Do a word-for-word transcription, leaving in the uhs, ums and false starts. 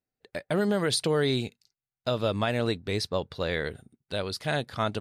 I remember a story of a minor league baseball player that was kind of contemplating